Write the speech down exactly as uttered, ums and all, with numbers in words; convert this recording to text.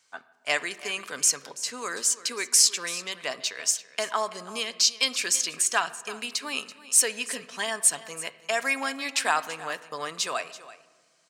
Everything from simple tours to extreme adventures, and all the niche, interesting stuff in between, so you can plan something that everyone you're traveling with will enjoy.